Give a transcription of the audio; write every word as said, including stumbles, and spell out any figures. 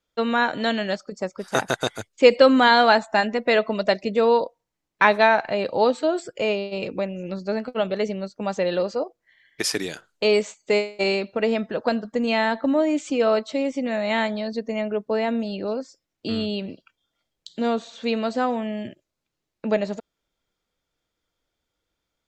Toma, no, no, no, escucha, escucha. Sí he tomado bastante, pero como tal que yo haga eh, osos, eh, bueno, nosotros en Colombia le decimos como hacer el oso. ¿Qué sería? Este, por ejemplo, cuando tenía como dieciocho, diecinueve años, yo tenía un grupo de amigos Mm, y nos fuimos a un, bueno, eso